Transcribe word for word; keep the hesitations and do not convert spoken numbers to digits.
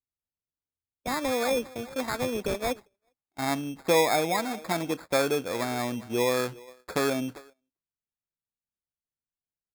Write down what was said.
Yeah, no worries. Thanks for having me, David. Um, so I want to kind of get started around your current